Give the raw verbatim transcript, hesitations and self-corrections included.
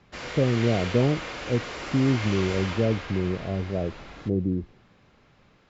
saying, yeah, don't excuse me or judge me as like maybe